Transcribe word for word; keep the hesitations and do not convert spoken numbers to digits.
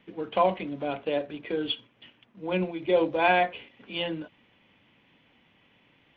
we're talking about that, because when we go back in